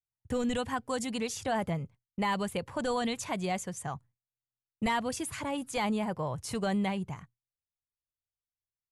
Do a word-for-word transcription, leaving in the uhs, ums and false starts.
돈으로 바꿔주기를 싫어하던 나봇의 포도원을 차지하소서. 나봇이 살아있지 아니하고 죽었나이다.